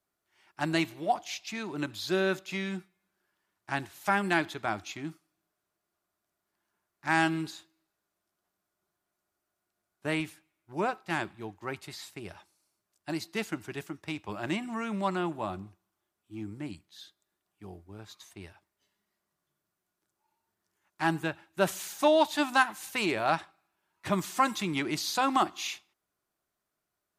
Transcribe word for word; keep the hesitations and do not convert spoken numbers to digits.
And they've watched you and observed you and found out about you. And they've worked out your greatest fear. And it's different for different people. And in room one oh one, you meet your worst fear. And the, the thought of that fear confronting you is so much